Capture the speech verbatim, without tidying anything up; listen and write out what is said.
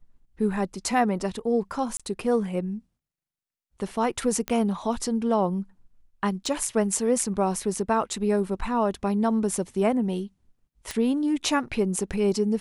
who had determined at all cost to kill him. The fight was again hot and long, and just when Sir Isumbras was about to be overpowered by numbers of the enemy, three new champions appeared in the